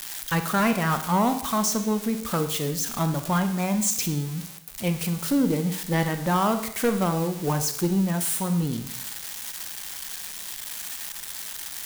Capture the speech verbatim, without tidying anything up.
I cried out all possible reproaches on the white man's team and concluded that a dog travaux was good enough for me.